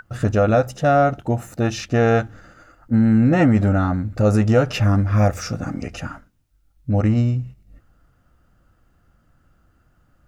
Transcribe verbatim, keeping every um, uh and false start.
خجالت کرد، گفتش که نمیدونم، تازگی ها کم حرف شدم یکم. موری